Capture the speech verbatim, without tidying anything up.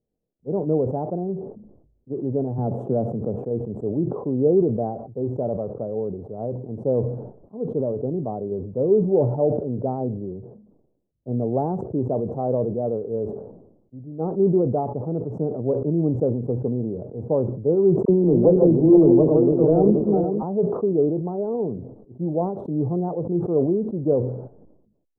they don't know what's happening, you're going to have stress and frustration. So we created that based out of our priorities, right? And so I would share that with anybody is those will help and guide you. And the last piece I would tie it all together is you do not need to adopt one hundred percent of what anyone says on social media. As far as their routine and what they do and what works for them, I have created my own. If you watched and you hung out with me for a week, you go,